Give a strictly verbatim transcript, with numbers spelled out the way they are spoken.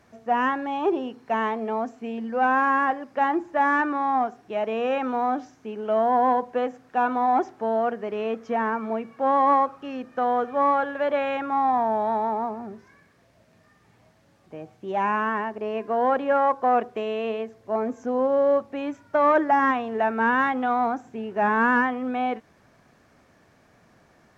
Americanos, si lo alcanzamos, ¿qué haremos si lo pescamos por derecha? Muy poquitos volveremos. Decía Gregorio Cortés con su pistola en la mano, síganme.